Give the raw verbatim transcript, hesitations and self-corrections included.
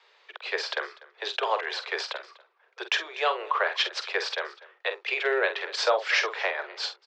It kissed him, his daughters kissed him, the two young Cratchits kissed him, and Peter and himself shook hands.